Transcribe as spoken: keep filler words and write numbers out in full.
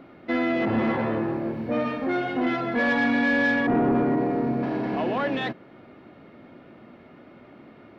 A warning.